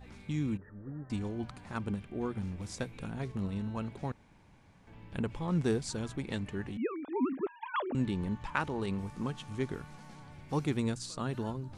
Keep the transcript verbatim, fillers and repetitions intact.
huge, wheezy old cabinet organ was set diagonally in one corner, and upon this, as we entered, a pounding and paddling with much vigor, while giving us sidelong